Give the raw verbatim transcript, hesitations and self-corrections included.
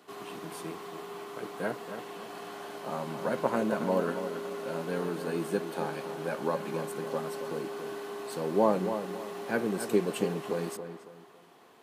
as you can see, right there. Um, right behind that motor, uh, there was a zip tie that rubbed against the glass plate. So one, having this cable chain in place